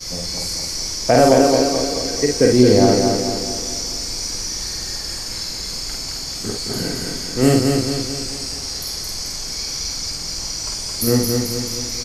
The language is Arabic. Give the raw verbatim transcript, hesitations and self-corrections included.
فأنا الحتة دي يعني